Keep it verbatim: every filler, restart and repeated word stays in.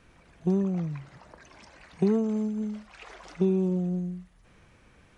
오, 오, 오.